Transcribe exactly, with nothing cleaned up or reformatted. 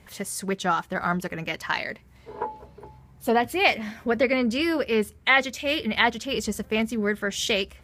to switch off. Their arms are going to get tired. So that's it. What they're going to do is agitate, and agitate is just a fancy word for shake.